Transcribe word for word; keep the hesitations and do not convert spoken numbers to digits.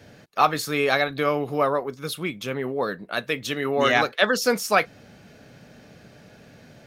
obviously, I got to do who I wrote with this week, Jimmy Ward. I think Jimmy Ward, yeah. look, ever since, like,